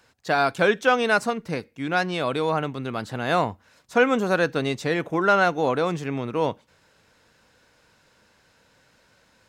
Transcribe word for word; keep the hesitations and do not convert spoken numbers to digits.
자, 결정이나 선택 유난히 어려워하는 분들 많잖아요. 설문조사를 했더니 제일 곤란하고 어려운 질문으로